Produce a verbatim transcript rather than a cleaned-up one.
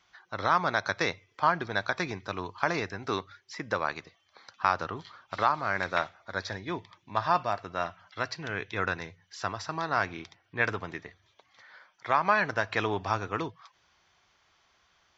ರಾಮನ ಕತೆ ಪಾಂಡುವಿನ ಕತೆಗಿಂತಲೂ ಹಳೆಯದೆಂದು ಸಿದ್ಧವಾಗಿದೆ. ಆದರೂ ರಾಮಾಯಣದ ರಚನೆಯು ಮಹಾಭಾರತದ ರಚನೆಯೊಡನೆ ಸಮಸಮನಾಗಿ ನಡೆದು ಬಂದಿದೆ. ರಾಮಾಯಣದ ಕೆಲವು ಭಾಗಗಳು